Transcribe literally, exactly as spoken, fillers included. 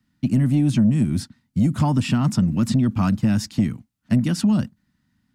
Interviews or news, you call the shots on what's in your podcast queue. And guess what?